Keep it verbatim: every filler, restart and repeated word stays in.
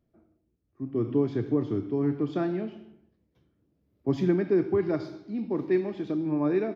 fruto de todo ese esfuerzo de todos estos años. Posiblemente después las importemos, esa misma madera,